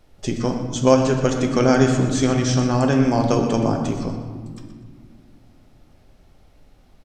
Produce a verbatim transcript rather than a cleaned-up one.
Tipo, svolge particolari funzioni sonore in modo automatico.